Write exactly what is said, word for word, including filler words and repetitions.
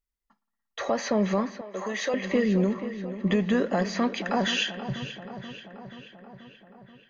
trois cent vingt rue Solferino, de deux à cinq H.